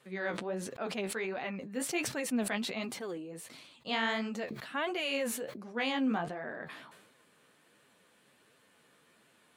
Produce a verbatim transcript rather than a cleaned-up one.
of Europe was okay for you. And this takes place in the French Antilles. And Condé's grandmother